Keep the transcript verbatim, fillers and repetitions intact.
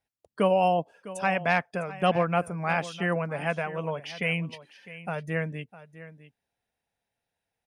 go all go tie it back to Double or Nothing last year when they had that little exchange uh, during the uh, during the